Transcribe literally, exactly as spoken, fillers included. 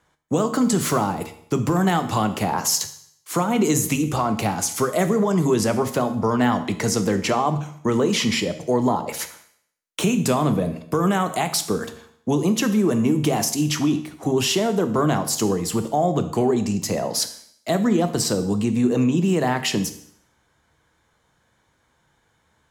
Welcome to Fried, the Burnout Podcast. Fried is the podcast for everyone who has ever felt burnout because of their job, relationship, or life. Kate Donovan, burnout expert, will interview a new guest each week who will share their burnout stories with all the gory details. Every episode will give you immediate actions